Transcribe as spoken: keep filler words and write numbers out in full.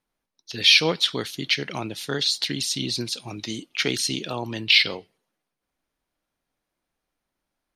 The shorts were featured on the first three seasons on "The Tracey Ullman Show".